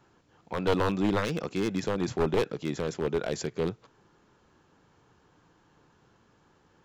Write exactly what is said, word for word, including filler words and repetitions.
on the laundry line. Okay, this one is folded. Okay, this one is folded. I circle.